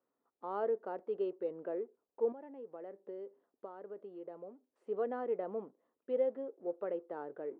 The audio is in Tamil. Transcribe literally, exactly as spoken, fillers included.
ஆறு கார்த்திகை பெண்கள் குமரனை வளர்த்து பார்வதியிடமும் சிவனாரிடமும் பிறகு ஒப்படைத்தார்கள்.